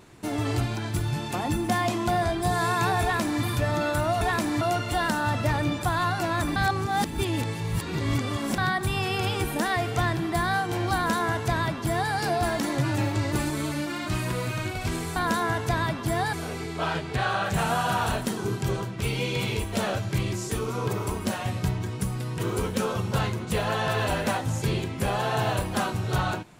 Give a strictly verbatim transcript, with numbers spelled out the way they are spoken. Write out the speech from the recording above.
Pandai mengarang seorang muka dan pangan mati manis, hai pandanglah tak jenuh, tak jenuh. Bandara duduk di tepi sungai, duduk menjerat si ketam laut.